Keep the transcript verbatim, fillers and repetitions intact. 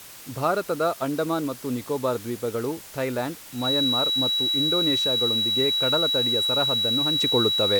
ಭಾರತದ ಅಂಡಮಾನ್ ಮತ್ತು ನಿಕೋಬಾರ್ ದ್ವೀಪಗಳು ಥೈಲ್ಯಾಂಡ್, ಮಯನ್ಮಾರ್ ಮತ್ತು ಇಂಡೋನೇಷ್ಯಾಗಳೊಂದಿಗೆ ಕಡಲತಡಿಯ ಸರಹದ್ದನ್ನು ಹಂಚಿಕೊಳ್ಳುತ್ತವೆ.